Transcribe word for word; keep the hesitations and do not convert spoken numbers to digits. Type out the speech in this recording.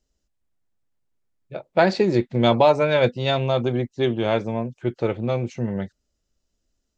Ya ben şey diyecektim ya, bazen evet iyi anlar da biriktirebiliyor, her zaman kötü tarafından düşünmemek.